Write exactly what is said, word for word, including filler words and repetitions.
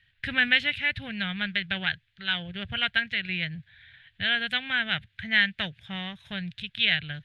คือมันไม่ใช่แค่ทุนเนาะมันเป็นประวัติเราด้วยเพราะเราตั้งใจเรียนแล้วเราจะต้องมาแบบคะแนนตกเพราะคนขี้เกียจเหรอ